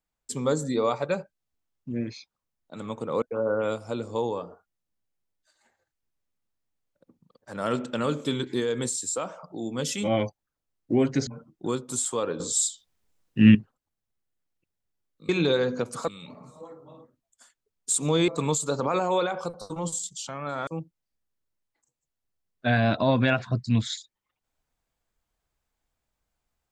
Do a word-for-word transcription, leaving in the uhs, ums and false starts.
اسم بس دقيقة واحدة. ماشي. أنا ممكن أقول آه، هل هو أنا قلت أنا قلت ل- ميسي صح وماشي. اه، وقلت اسم. وقلت سواريز. مم. إيه اللي كان في خط اسمه إيه خط النص ده؟ طب هل هو لاعب خط النص عشان أنا عارفه؟ اه، آه، بيلعب في خط النص.